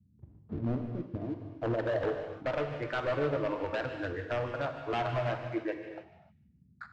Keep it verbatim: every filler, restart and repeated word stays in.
Amadeu va ratificar l'ordre del govern de dissoldre l'arma de Tiberias.